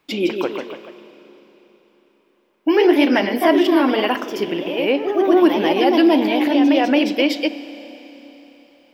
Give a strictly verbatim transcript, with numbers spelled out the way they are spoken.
جيد كل ومن غير ما ننسى باش نعمل رقبتي بالكدا وثنايا دو مانيير خليها ما يبداش